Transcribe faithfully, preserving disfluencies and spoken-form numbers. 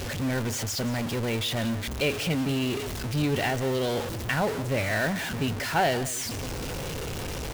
nervous system regulation. It can be viewed as a little out there because